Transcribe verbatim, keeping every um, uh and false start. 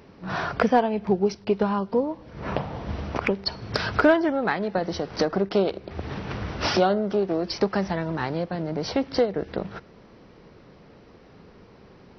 그 사람이 보고 싶기도 하고 그렇죠. 그런 질문 많이 받으셨죠. 그렇게 연기로 지독한 사랑을 많이 해봤는데 실제로도